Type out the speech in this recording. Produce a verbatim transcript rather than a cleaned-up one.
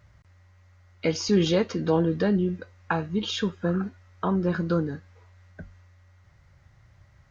Elle se jette dans le Danube à Vilshofen an der Donau.